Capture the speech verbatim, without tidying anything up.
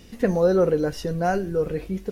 Este modelo relacional lo registra